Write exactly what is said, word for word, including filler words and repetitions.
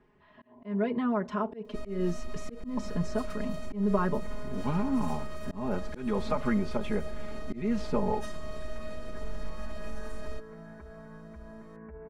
And right now our topic is sickness and suffering in the Bible. Wow. Oh, that's good. You know, suffering is such a, it is so